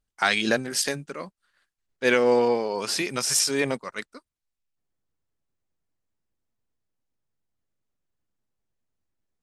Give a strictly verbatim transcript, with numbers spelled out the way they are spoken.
águila en el centro, pero sí, no sé si estoy en lo correcto.